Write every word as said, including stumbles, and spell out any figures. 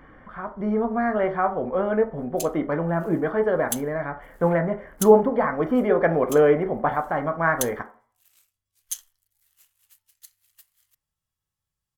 ครับดีมากๆเลยครับผมเออเนี่ยผมปกติไปโรงแรมอื่นไม่ค่อยเจอแบบนี้เลยนะครับโรงแรมเนี่ยรวมทุกอย่างไว้ที่เดียวกันหมดเลยนี่ผมประทับใจมากๆเลยครับ